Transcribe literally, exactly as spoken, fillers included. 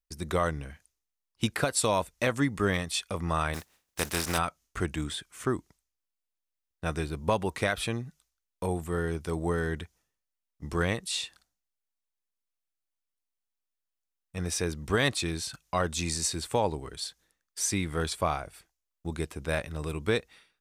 is the gardener. He cuts off every branch of mine that does not produce fruit. Now there's a bubble caption over the word branch. And it says branches are Jesus' followers. See verse five. We'll get to that in a little bit.